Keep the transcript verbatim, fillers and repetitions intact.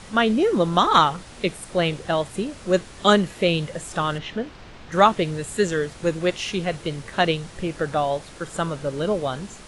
"My new mamma!" exclaimed Elsie, with unfeigned astonishment, dropping the scissors with which she had been cutting paper dolls for some of the little ones.